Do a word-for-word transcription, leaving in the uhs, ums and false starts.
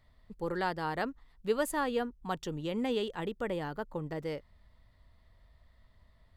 பொருளாதாரம் விவசாயம் மற்றும் எண்ணெயை அடிப்படையாகக் கொண்டது.